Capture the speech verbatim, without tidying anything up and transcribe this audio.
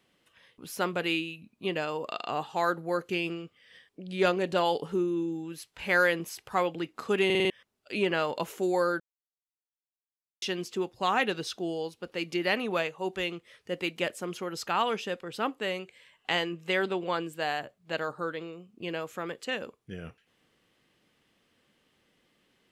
somebody, you know, a hardworking young adult whose parents probably couldn't, you know, afford to apply to the schools, but they did anyway, hoping that they'd get some sort of scholarship or something, and they're the ones that, that are hurting, you know, from it too. Yeah.